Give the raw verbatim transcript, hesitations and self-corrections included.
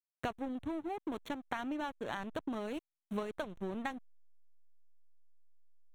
Cả vùng thu hút một trăm tám mươi ba dự án cấp mới với tổng vốn đăng